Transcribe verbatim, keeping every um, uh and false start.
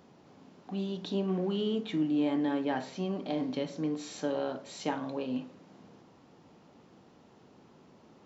Wee Kim Wee Juliana Yasin and Jasmine Ser Xiang Wei